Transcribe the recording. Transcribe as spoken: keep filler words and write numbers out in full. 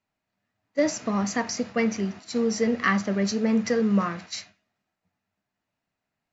This was subsequently chosen as the regimental march.